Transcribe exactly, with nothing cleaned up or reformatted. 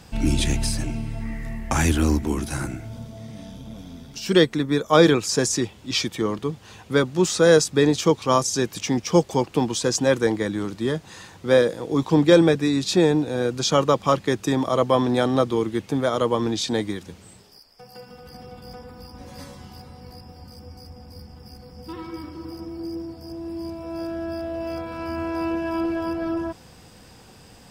Gitmeyeceksin. Ayrıl buradan. Sürekli bir ayrıl sesi işitiyordum ve bu ses beni çok rahatsız etti. Çünkü çok korktum bu ses nereden geliyor diye. Ve uykum gelmediği için dışarıda park ettiğim arabamın yanına doğru gittim ve arabamın içine girdim.